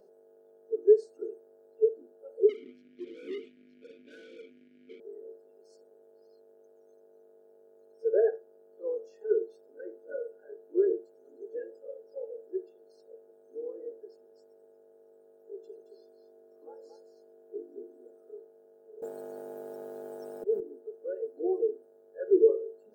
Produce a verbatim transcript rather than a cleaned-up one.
The mystery hidden for ages but now to them, God chose to make known how great among the Gentiles are the riches of the glory of this mystery, which is Jesus Christ in you. In the prayer morning, everyone